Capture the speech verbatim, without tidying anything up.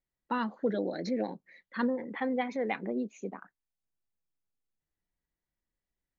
爸护着我这种，他们他们家是两个一起打。